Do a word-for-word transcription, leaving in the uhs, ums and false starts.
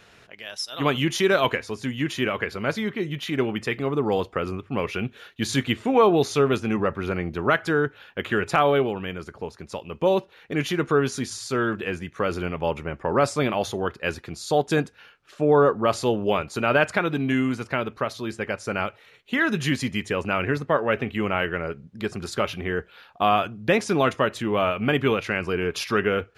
I guess. I don't you want know. Uchida? Okay, so let's do Uchida. Okay, so Masayuki Uchida will be taking over the role as president of the promotion. Yusuke Fuwa will serve as the new representing director. Akira Taue will remain as the close consultant of both. And Uchida previously served as the president of All Japan Pro Wrestling and also worked as a consultant for Wrestle One. So now that's kind of the news. That's kind of the press release that got sent out. Here are the juicy details now, and here's the part where I think you and I are going to get some discussion here. Uh, thanks in large part to uh, many people that translated it. Striga,